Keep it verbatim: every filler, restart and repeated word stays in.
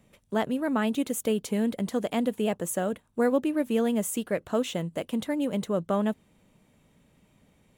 Let me remind you to stay tuned until the end of the episode, where we'll be revealing a secret potion that can turn you into a bone of